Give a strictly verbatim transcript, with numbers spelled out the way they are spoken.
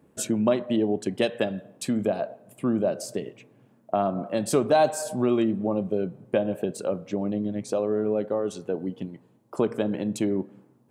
who might be able to get them to that, through that stage. Um, and so that's really one of the benefits of joining an accelerator like ours, is that we can click them into